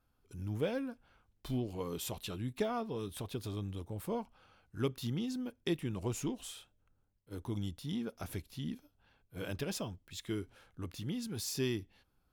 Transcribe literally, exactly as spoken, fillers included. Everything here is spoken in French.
nouvelle, pour sortir du cadre, sortir de sa zone de confort. L'optimisme est une ressource euh, cognitive, affective, euh, intéressante, puisque l'optimisme, c'est